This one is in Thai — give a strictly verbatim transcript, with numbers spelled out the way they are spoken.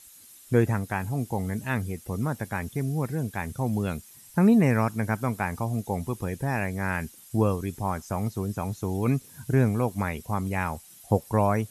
โดยทางการฮ่องกงนั้นอ้างเหตุผลมาตรการเข้มงวดเรื่องการเข้าเมืองทั้งนี้ในรัฐนะครับต้องการเข้าฮ่องกงเพื่อเผยแพร่รายงาน World Report สองพันยี่สิบเรื่องโลกใหม่ความยาวหกร้อย